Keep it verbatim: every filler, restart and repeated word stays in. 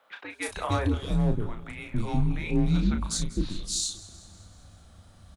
If they get idle, it will be only as a grace.